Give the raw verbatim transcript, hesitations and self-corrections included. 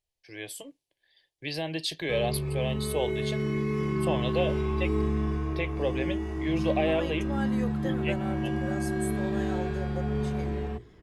başvuruyorsun. Vizen de çıkıyor Erasmus öğrencisi olduğu için. Sonra da tek tek problemin yurdu ayarlayıp ihtimali yok değil mi? Ben artık Erasmus'ta onay aldığımda bir şey